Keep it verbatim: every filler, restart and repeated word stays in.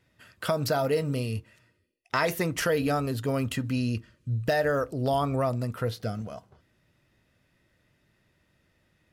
comes out in me, I think Trae Young is going to be better long run than Chris Dunn will.